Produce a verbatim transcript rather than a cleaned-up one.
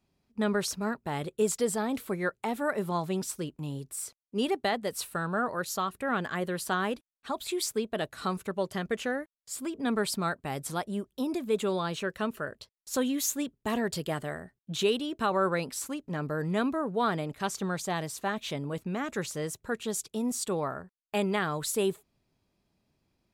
Number Smart Bed is designed for your ever-evolving sleep needs. Need a bed that's firmer or softer on either side? Helps you sleep at a comfortable temperature? Sleep Number Smart Beds let you individualize your comfort, so you sleep better together. J D Power ranks Sleep Number number one in customer satisfaction with mattresses purchased in-store. And now save